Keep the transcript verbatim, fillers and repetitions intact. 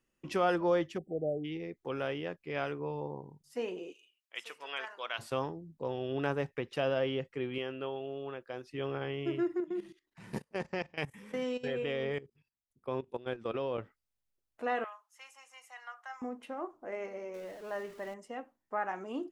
Mucho algo hecho por ahí, por la I A, que algo Sí, sí, hecho con el total. corazón, con una despechada ahí escribiendo una canción ahí de, Sí, de- con, con el dolor. claro, sí, sí, sí, se nota mucho eh, la diferencia para mí.